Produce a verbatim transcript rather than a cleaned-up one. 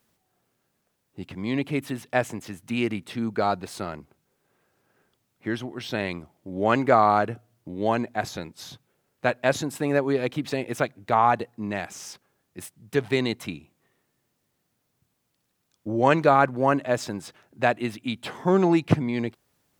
He communicates his essence, his deity to God the Son. Here's what we're saying. One God, one essence. That essence thing that we I keep saying, it's like godness. It's divinity. One God, one essence that is eternally communicated